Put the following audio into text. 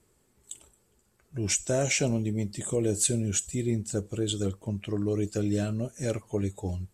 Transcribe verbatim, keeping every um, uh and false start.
L'Ustascia non dimenticò le azioni ostili intraprese dal controllore italiano Ercole Conti.